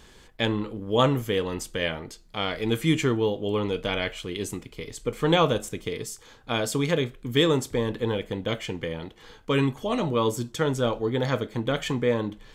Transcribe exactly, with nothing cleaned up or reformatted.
and one valence band. Uh, in the future, we'll, we'll learn that that actually isn't the case. But for now, that's the case. Uh, so we had a valence band and a conduction band. But in quantum wells, it turns out we're going to have a conduction band